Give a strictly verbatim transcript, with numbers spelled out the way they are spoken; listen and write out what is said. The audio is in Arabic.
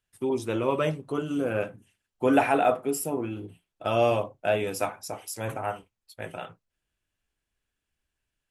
فلوس ده اللي هو باين كل كل حلقة بقصة وال اه ايوه صح صح، سمعت عنه سمعت عنه.